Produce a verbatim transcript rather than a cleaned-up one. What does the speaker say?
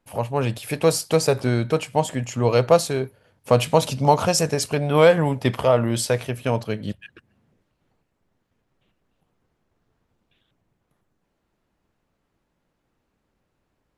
Franchement, j'ai kiffé. Toi, c- toi, ça te, toi, tu penses que tu l'aurais pas ce. Enfin, tu penses qu'il te manquerait cet esprit de Noël ou t'es prêt à le sacrifier entre guillemets?